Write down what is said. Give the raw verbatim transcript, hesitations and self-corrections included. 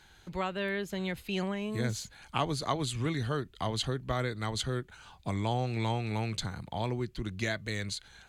brothers and your feelings? Yes. I was I was really hurt. I was hurt by it, and I was hurt a long, long, long time, all the way through the Gap Band's